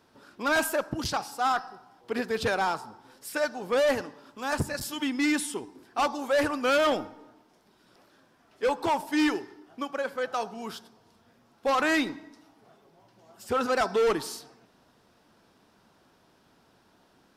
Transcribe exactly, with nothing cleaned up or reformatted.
Não é ser puxa-saco, presidente Erasmo. Ser governo não é ser submisso ao governo, não. Eu confio no prefeito Augusto. Porém, senhores vereadores,